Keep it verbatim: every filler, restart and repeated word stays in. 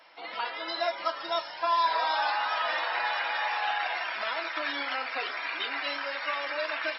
弾が立ちました。なんという難解、人間よりとは思えません。